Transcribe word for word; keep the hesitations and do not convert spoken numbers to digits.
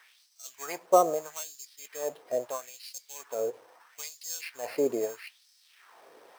Agrippa meanwhile defeated Antony's supporter Quintius Masidius.